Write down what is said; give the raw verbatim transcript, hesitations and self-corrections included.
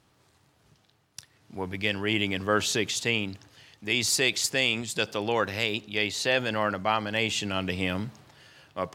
We'll begin reading in verse sixteen. These six things doth the Lord hate, yea, seven are an abomination unto him.